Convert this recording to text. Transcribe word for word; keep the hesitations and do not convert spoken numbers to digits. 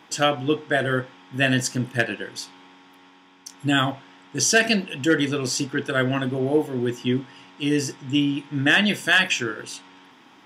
tub look better than its competitors. Now, the second dirty little secret that I want to go over with you is the manufacturers